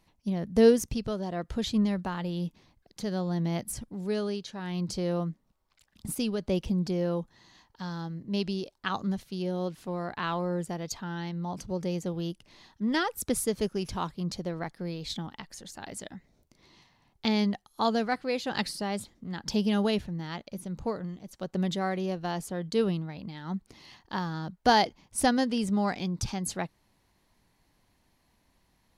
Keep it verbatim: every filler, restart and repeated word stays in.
you know, those people that are pushing their body to the limits, really trying to see what they can do, um, maybe out in the field for hours at a time, multiple days a week. I'm not specifically talking to the recreational exerciser. And although recreational exercise, not taking away from that, it's important. It's what the majority of us are doing right now. Uh, but some of these more intense rec-